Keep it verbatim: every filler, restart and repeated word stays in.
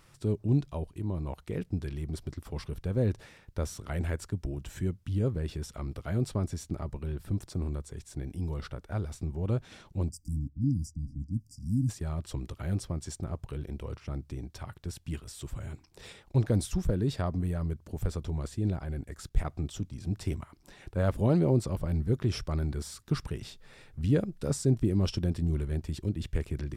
und auch immer noch geltende Lebensmittelvorschrift der Welt, das Reinheitsgebot für Bier, welches am dreiundzwanzigsten April fünfzehnhundertsechzehn in Ingolstadt erlassen wurde und die gibt, jedes Jahr zum dreiundzwanzigsten April in Deutschland den Tag des Bieres zu feiern. Und ganz zufällig haben wir ja mit Professor Thomas Jehnle einen Experten zu diesem Thema. Daher freuen wir uns auf ein wirklich spannendes Gespräch. Wir, das sind wie immer Studentin Jule Wentich und ich, Per Kittel.